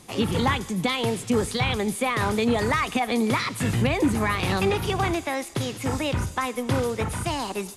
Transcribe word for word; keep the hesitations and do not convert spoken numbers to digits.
If you like to dance to a slamming sound and you like having lots of friends around, and if you're one of those kids who lives by the rule that sad is